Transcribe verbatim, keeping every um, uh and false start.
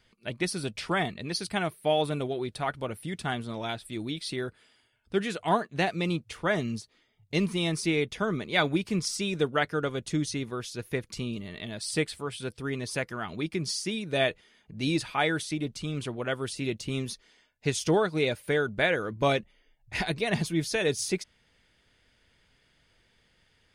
Like, this is a trend, and this is kind of falls into what we've talked about a few times in the last few weeks here. There just aren't that many trends in the N C double A tournament. Yeah, we can see the record of a two seed versus a fifteen and, and a six versus a three in the second round. We can see that these higher-seeded teams or whatever-seeded teams historically have fared better. But, again, as we've said, it's six.